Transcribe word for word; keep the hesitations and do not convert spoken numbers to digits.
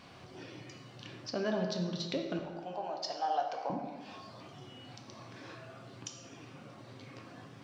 சந்தனம் வச்சு முடிச்சுட்டு இப்போ நம்ம குங்குமம் வச்சிடலாம் எல்லாத்துக்கும்.